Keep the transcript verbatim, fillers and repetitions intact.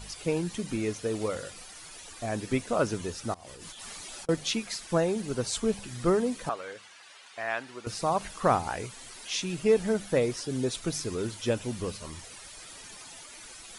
came to be as they were, and because of this knowledge, her cheeks flamed with a swift burning color, and with a soft cry she hid her face in Miss Priscilla's gentle bosom.